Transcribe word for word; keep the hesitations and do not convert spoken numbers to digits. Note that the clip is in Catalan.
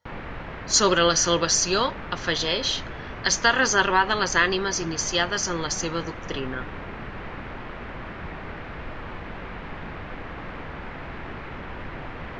Sobre la salvació, afegeix, està reservada a les ànimes iniciades en la seva doctrina.